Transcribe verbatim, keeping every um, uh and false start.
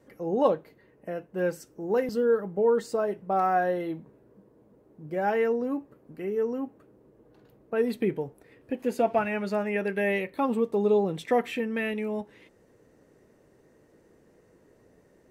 look at this laser bore sight by Gaialoop, Gaialoop, by these people. Picked this up on Amazon the other day. It comes with the little instruction manual.